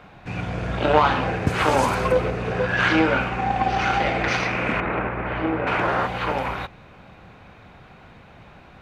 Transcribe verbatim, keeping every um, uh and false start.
One, four, zero, six, zero, four.